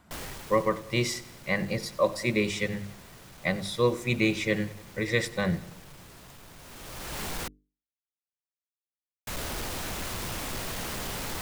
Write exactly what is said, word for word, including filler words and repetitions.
properties and its oxidation and sulfidation resistance.